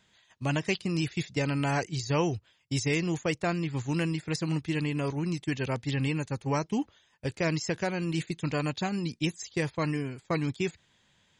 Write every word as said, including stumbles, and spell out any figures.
Manakaiky ny fifidianana izao, izay no fahitan'ny vavonan'ny firaisamonim-pirenena roa ny toetra raha-pirenena tato ato ka nisakanan'ny fitondrana trano ny etsika fanehoan-kevitra